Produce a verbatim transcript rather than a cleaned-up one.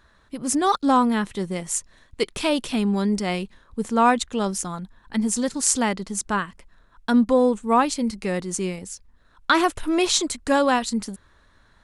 It was not long after this that Kay came one day with large gloves on and his little sled at his back, and bawled right into Gerda's ears, "I have permission to go out into the..."